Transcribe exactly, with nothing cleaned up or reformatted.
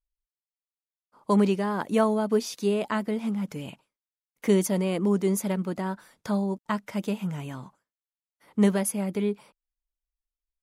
오므리가 여호와 보시기에 악을 행하되 그 전에 모든 사람보다 더욱 악하게 행하여 느밧의 아들